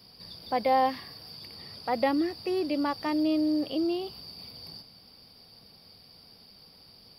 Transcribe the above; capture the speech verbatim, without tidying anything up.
pada pada mati dimakanin ini.